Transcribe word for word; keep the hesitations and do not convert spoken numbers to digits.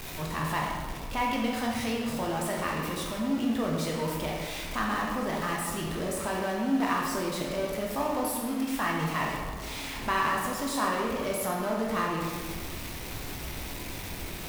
مرتفعه که اگه بخوایم خیلی خلاصه تعریفش کنیم اینطور میشه گفت که تمرکز اصلی تو اسکایلاینینگ به افزایش ارتفاع با صعودی فنی تره بر اساس شرایط استاندارد تعریف